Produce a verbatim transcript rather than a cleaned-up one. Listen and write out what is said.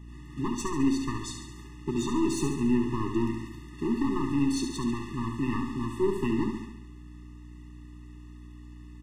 Once on these tests, the design is certainly nearby doing. So look how my hand sits on my, my, my, my forefinger.